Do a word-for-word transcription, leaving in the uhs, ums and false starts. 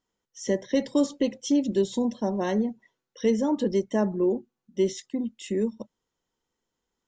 Cette rétrospective de son travail présente des tableaux, des sculptures.